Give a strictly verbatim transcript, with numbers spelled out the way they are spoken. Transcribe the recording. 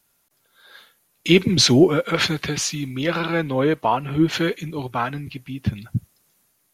Ebenso eröffnete sie mehrere neue Bahnhöfe in urbanen Gebieten.